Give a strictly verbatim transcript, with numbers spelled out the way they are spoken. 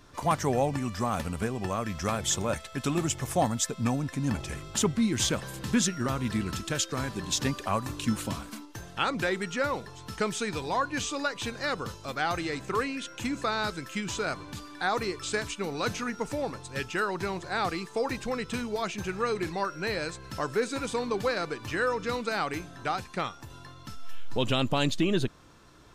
Quattro all-wheel drive and available Audi Drive Select. It delivers performance that no one can imitate. So be yourself. Visit your Audi dealer to test drive the distinct Audi Q five. I'm David Jones. Come see the largest selection ever of Audi A threes, Q fives, and Q sevens. Audi Exceptional Luxury Performance at Gerald Jones Audi, forty twenty-two Washington Road in Martinez, or visit us on the web at gerald jones audi dot com. Well, John Feinstein is a